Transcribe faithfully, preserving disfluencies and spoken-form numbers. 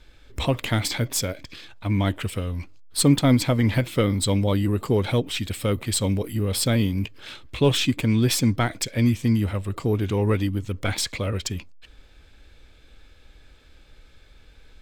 podcast headset and microphone. Sometimes having headphones on while you record helps you to focus on what you are saying, plus you can listen back to anything you have recorded already with the best clarity.